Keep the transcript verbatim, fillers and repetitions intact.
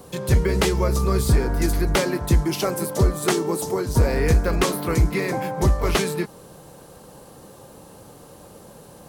Тебя не возносит, если дали тебе шанс, используй его с пользой. Это мы строим гейм, будь по жизни